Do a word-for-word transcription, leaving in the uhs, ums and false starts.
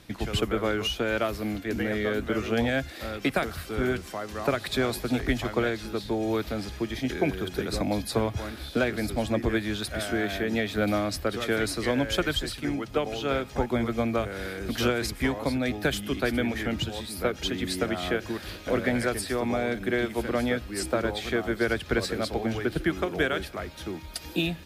przebywa już razem w jednej drużynie. I tak, w trakcie ostatnich pięciu kolejek zdobył ten zespół dziesięć punktów, tyle samo co Lech, więc można powiedzieć, że spisuje się nieźle na starcie sezonu. Przede wszystkim dobrze Pogoń wygląda w grze z piłką, no i też tutaj my musimy przeciwstawić się organizacjom gry w obronie, starać się wywierać presję na Pogoń, żeby tę piłkę odbierać i